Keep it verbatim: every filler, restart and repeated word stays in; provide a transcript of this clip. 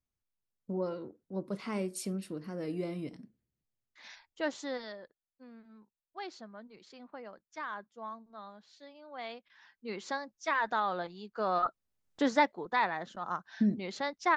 我我不太清楚它的渊源。就是嗯，为什么女性会有嫁妆呢？是因为女生嫁到了一个，就是在古代来说啊，嗯女生嫁